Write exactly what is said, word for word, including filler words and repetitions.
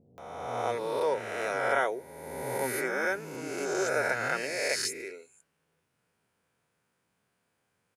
Trau.